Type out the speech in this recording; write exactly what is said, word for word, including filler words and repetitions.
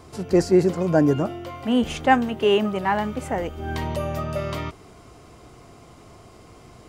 Taste చేసిన తర్వాత దాని చేద్దాం. మీ ఇష్టం, మీకు ఏం తినాలనిపిస్తుంది.